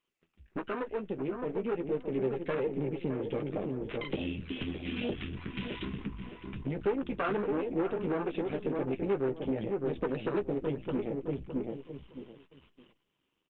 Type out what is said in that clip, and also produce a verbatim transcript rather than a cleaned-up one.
Utama interview for video report के लिए visit करें b b c news dot com. Ukraine की parliament में नेटो की मेंबरशिप हासिल करने के लिए वोट किया है, जिस पर रशिया ने कंप्लेंट की है.